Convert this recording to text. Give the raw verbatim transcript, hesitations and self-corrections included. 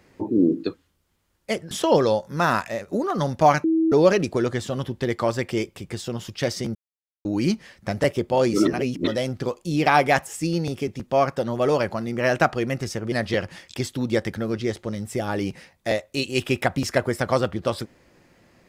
Finito. Eh, solo, ma eh, uno non porta valore di quello che sono tutte le cose che, che, che sono successe in lui, tant'è che poi si arrivano dentro i ragazzini che ti portano valore, quando in realtà probabilmente serve un manager che studia tecnologie esponenziali eh, e, e che capisca questa cosa piuttosto